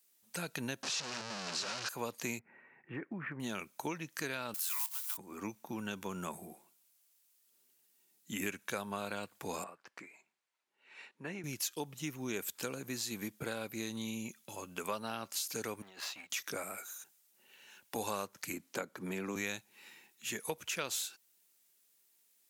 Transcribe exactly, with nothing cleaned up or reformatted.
tak nepříjemné záchvaty, že už měl kolikrát zlomenou ruku nebo nohu. Jirka má rád pohádky. Nejvíc obdivuje v televizi vyprávění o dvanáctero měsíčkách. Pohádky tak miluje, že občas